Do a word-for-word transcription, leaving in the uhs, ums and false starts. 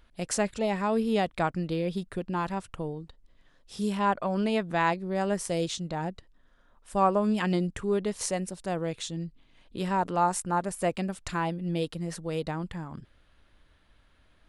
Exactly how he had gotten there he could not have told. He had only a vague realization that, following an intuitive sense of direction, he had lost not a second of time in making his way downtown.